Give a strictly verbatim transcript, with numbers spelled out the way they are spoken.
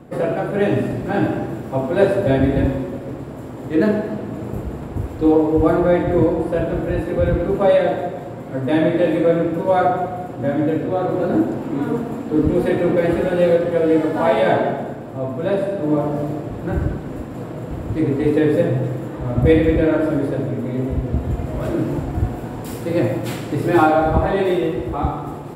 circumference kan plus diameter है ना, तो one by two circumference की वैल्यू two pi r और diameter की value two r, diameter two r होता ना, तो two से two कैंसिल हो जाएगा, तो क्या हो जाएगा pi r और प्लस two r ना, ठीक है। इस टाइप से पेरीमीटर आप सभी सर्किल के ठीक है। इसमें आर आप बाहर ले लीजिए,